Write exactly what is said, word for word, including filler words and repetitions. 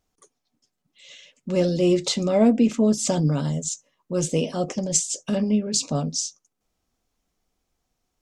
"We'll leave tomorrow before sunrise," was the alchemist's only response.